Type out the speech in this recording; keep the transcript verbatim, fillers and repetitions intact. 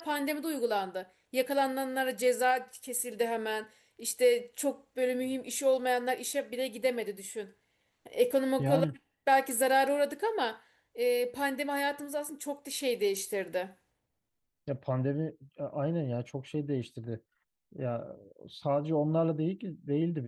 pandemide uygulandı. Yakalananlara ceza kesildi hemen. İşte çok böyle mühim işi olmayanlar işe bile gidemedi düşün. Ekonomik olarak Yani belki zarara uğradık ama e, pandemi hayatımız aslında çok da şey değiştirdi. ya pandemi, a- aynen ya, çok şey değiştirdi. Ya sadece onlarla değil ki değildi.